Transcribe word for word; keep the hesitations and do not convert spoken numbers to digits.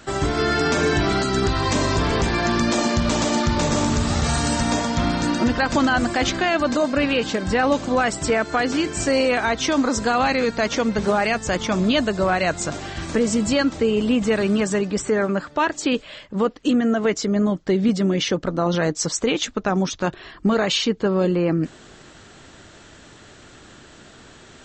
У микрофона Анна Качкаева. Добрый вечер. Диалог власти и оппозиции. О чем разговаривают, о чем договорятся, о чем не договорятся президенты и лидеры незарегистрированных партий. Вот именно в эти минуты, видимо, еще продолжается встреча, потому что мы рассчитывали